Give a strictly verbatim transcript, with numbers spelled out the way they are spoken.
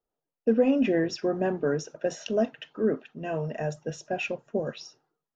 The Rangers were members of a select group known as the Special Force.